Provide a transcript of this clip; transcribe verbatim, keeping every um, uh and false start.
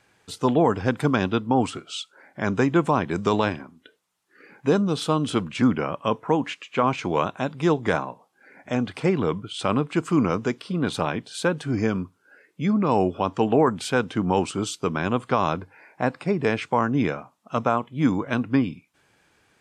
as the Lord had commanded Moses, and they divided the land. Then the sons of Judah approached Joshua at Gilgal, and Caleb, son of Jephunneh the Kenizzite, said to him, You know what the Lord said to Moses, the man of God, at Kadesh Barnea, about you and me.